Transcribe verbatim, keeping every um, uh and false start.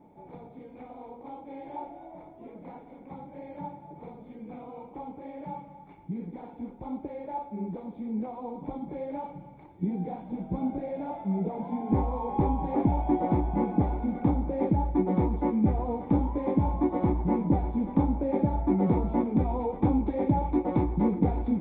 Don't you know, pump it up. You've got to pump it up. Don't you know, pump it up. You've got to pump it up. Don't you know, pump it up. You've got to pump it up. Don't you know, pump it up. You've got to pump it up. Don't you know, pump it up. You've got to pump it up. Don't you know, pump it up. You've got to